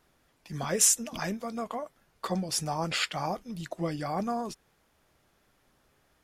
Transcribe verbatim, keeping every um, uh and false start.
Die meisten Einwanderer kommen aus nahen Staaten wie Guyana.